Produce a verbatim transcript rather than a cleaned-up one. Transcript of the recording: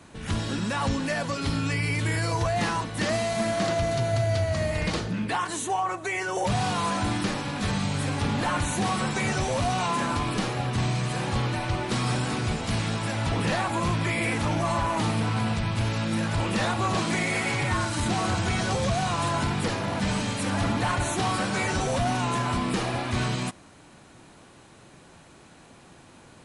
And I will never leave you empty. And I just wanna be the one. And I just wanna be the one. I'll never be the one. I'll never be. I just wanna be the one. And I just wanna be the one.